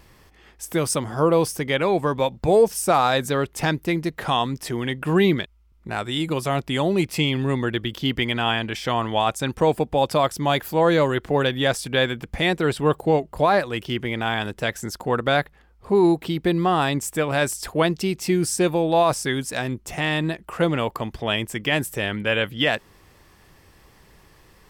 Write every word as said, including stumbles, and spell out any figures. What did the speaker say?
Still some hurdles to get over, but both sides are attempting to come to an agreement. Now, the Eagles aren't the only team rumored to be keeping an eye on Deshaun Watson. Pro Football Talk's Mike Florio reported yesterday that the Panthers were, quote, quietly keeping an eye on the Texans quarterback, who, keep in mind, still has twenty-two civil lawsuits and ten criminal complaints against him that have yet